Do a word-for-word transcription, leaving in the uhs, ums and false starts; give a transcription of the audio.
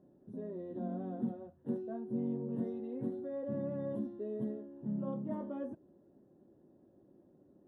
Será tan simple y diferente lo que ha pasado.